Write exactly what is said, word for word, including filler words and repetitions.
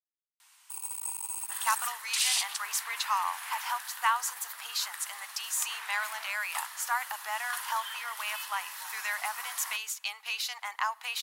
The Capital Region and Bracebridge Hall have helped thousands of patients in the D C, Maryland area start a better, healthier way of life through their evidence-based inpatient and outpatient